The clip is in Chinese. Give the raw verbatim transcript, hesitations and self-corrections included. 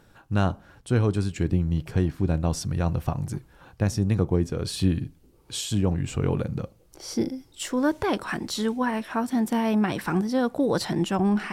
那最后就是决定你可以负担到什么样的房子，但是那个规则是适用于所有人的。是，除了贷款之外， Carlton 在买房的这个过程中还